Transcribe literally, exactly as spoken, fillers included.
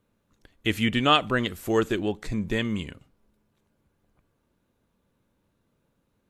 If you do not bring it forth, it will condemn you.